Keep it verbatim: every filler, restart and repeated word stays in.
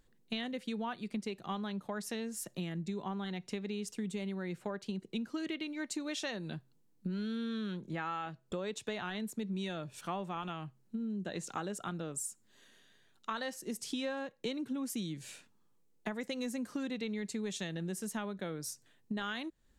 And if you want, you can take online courses and do online activities through January fourteenth, included in your tuition. Hm, ja, Deutsch B eins mit mir, Frau Warner. Hm, da ist alles anders. Alles ist hier inklusiv. Everything is included in your tuition, and this is how it goes. Nine,